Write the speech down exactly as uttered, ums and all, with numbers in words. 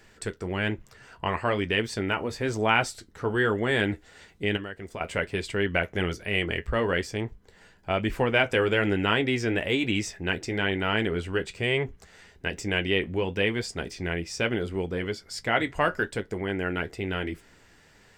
took the win on a Harley Davidson. That was his last career win in American flat track history. Back then it was A M A Pro Racing. Uh, before that, they were there in the nineties and the eighties. nineteen ninety-nine, it was Rich King. nineteen ninety-eight, Will Davis. nineteen ninety-seven, it was Will Davis. Scotty Parker took the win there in nineteen ninety.